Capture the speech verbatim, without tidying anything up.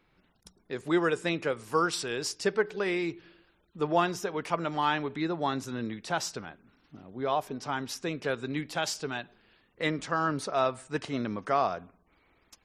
If we were to think of verses, typically the ones that would come to mind would be the ones in the New Testament. Uh, we oftentimes think of the New Testament in terms of the kingdom of God.